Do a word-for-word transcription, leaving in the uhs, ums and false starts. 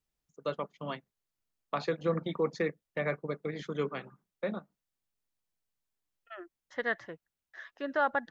ব্যস্ততা সবসময়। পাশের জন কি করছে দেখার খুব একটা বেশি সুযোগ হয় না। তাই না? হুম, সেটা ঠিক। কিন্তু আবার